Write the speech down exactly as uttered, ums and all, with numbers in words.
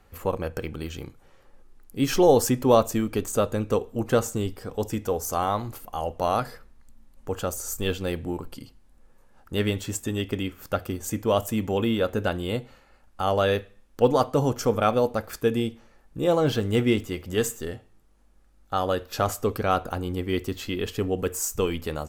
forme priblížim. Išlo o situáciu, keď sa tento účastník ocitol sám v Alpách počas snežnej búrky. Neviem, či ste niekedy v takej situácii boli, ja teda nie, ale podľa toho, čo vravel, tak vtedy nie len, že neviete, kde ste, ale častokrát ani neviete, či ešte vôbec stojíte na